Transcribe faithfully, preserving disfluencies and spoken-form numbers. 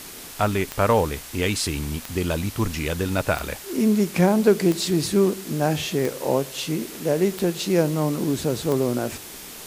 alle parole e ai segni della liturgia del Natale. Indicando che Gesù nasce oggi, la liturgia non usa solo una